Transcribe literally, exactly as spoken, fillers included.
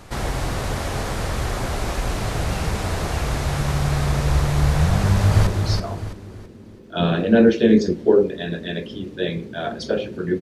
Uh, and understanding is important and, and a key thing, uh, especially for new